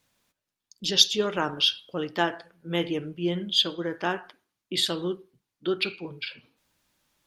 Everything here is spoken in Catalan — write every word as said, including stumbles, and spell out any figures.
Gestió rams: qualitat, medi ambient, seguretat i salut, dotze punts.